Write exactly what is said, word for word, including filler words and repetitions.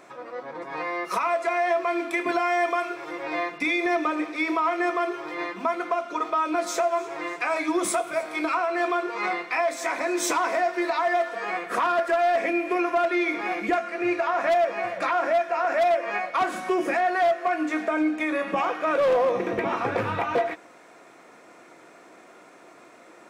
खाजाए मन किबलाए मन दीने मन ईमान मन मन बा कुर्बान शवन ए यूसुफ किनाने मन ए शहनशाह विलायत खाजाए हिंदुल वली यकनी गाहे गाहे गाहे अस्तु फैले पंज तन कृपा करो।